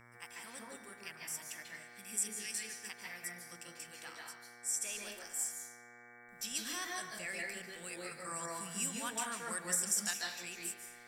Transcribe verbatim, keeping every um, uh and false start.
Helen Woodward Animal Center and his advisory for pet parents looking to adopt. Stay with us. Do you have a very good boy or girl who you want to reward with some special treats?